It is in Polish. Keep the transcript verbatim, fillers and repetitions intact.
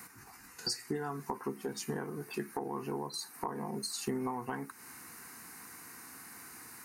Przez chwilę poczucie śmierci położyło swoją zimną rękę